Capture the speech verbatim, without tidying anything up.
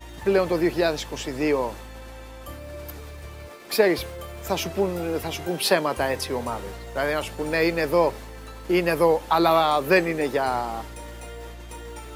πλέον το δύο χιλιάδες είκοσι δύο, ξέρεις, θα σου πουν, θα σου πουν ψέματα έτσι οι ομάδες. Δηλαδή να σου πούν ναι, είναι εδώ, είναι εδώ, αλλά δεν είναι για,